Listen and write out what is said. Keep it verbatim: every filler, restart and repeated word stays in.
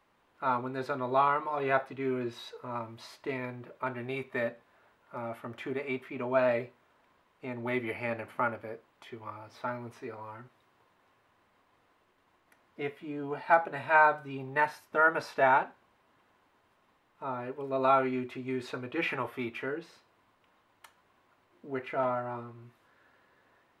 Uh, when there's an alarm, all you have to do is um, stand underneath it uh, from two to eight feet away and wave your hand in front of it to uh, silence the alarm. If you happen to have the Nest thermostat, uh, it will allow you to use some additional features, which are um,